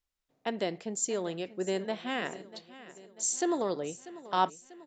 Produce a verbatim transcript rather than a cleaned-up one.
and then concealing it within the hand. Similarly, objects